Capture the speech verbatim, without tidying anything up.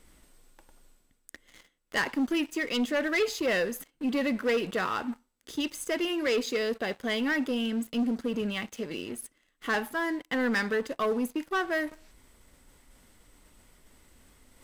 That completes your intro to ratios. You did a great job. Keep studying ratios by playing our games and completing the activities. Have fun, and remember to always be clever.